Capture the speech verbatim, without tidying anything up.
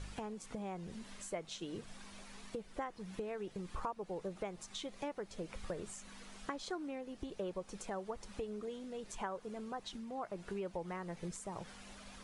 "And then," said she, "if that very improbable event should ever take place, I shall merely be able to tell what Bingley may tell in a much more agreeable manner himself.